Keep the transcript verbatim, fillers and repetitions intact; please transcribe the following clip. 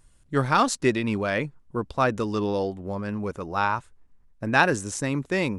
"Your house did anyway," replied the little old woman with a laugh, "and that is the same thing.